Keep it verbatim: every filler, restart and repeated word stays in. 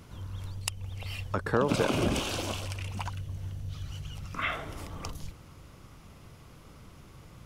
A curl tip.